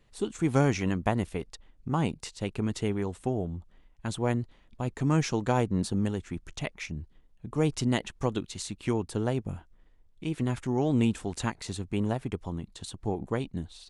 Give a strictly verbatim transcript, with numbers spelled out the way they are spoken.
Such reversion and benefit might take a material form, as when, by commercial guidance and military protection, a greater net product is secured to labour, even after all needful taxes have been levied upon it to support greatness.